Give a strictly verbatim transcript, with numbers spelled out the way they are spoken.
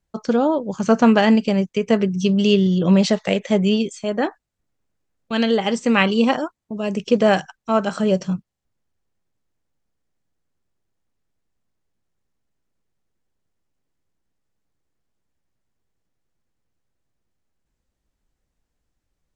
فترة، وخاصة بقى ان كانت تيتا بتجيب لي القماشة بتاعتها دي سادة، وانا اللي ارسم عليها وبعد كده اقعد اخيطها.